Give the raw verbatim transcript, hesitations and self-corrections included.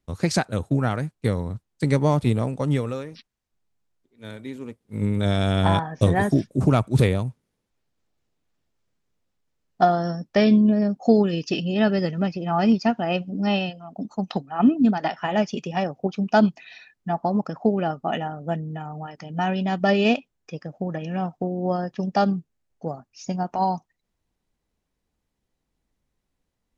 ở khách sạn ở khu nào đấy, kiểu Singapore thì nó cũng có nhiều nơi ấy. Là đi du lịch là À, thật ở cái ra khu khu nào cụ thể không? ờ, tên ờ, khu thì chị nghĩ là bây giờ nếu mà chị nói thì chắc là em cũng nghe nó cũng không thủng lắm, nhưng mà đại khái là chị thì hay ở khu trung tâm. Nó có một cái khu là gọi là gần ờ, ngoài cái Marina Bay ấy, thì cái khu đấy là khu ờ, trung tâm của Singapore.